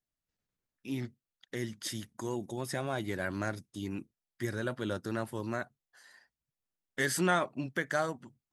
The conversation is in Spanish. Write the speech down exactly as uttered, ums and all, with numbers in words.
Y el chico, ¿cómo se llama? Gerard Martín, pierde la pelota de una forma. Es una, un pecado